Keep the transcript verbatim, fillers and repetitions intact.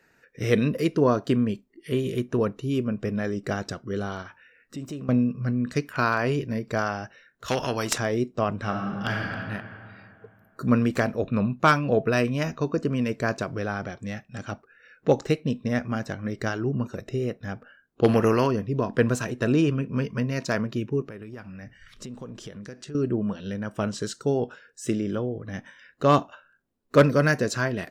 เห็นไอ้ตัวกิมมิคไอ้ไอ้ตัวที่มันเป็นนาฬิกาจับเวลาจริงๆมันมันคล้ายๆนาฬิกาเขาเอาไว้ใช้ตอนทำอาหารนะมันมีการอบขนมปังอบอะไรเงี้ยเขาก็จะมีนาฬิกาจับเวลาแบบนี้นะครับพวกเทคนิคเนี้ยมาจากนาฬิกาลูกมะเขือเทศนะครับโพโมโดโรอย่างที่บอกเป็นภาษาอิตาลีไม่ไม่ไม่แน่ใจเมื่อกี้พูดไปหรือยังนะจริงคนเขียนก็ชื่อดูเหมือนเลยนะฟรานซิสโกซิลิโลนะก็ก็ก็น่าจะใช่แหละ